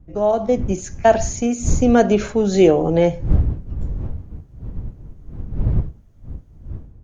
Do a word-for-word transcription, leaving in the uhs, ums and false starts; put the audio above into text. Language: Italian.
Gode di scarsissima diffusione.